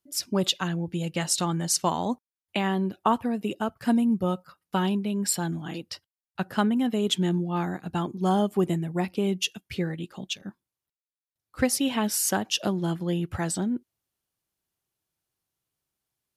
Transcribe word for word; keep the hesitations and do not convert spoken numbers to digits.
which I will be a guest on this fall, and author of the upcoming book, Finding Sunlight, a coming-of-age memoir about love within the wreckage of purity culture. Chrissy has such a lovely presence.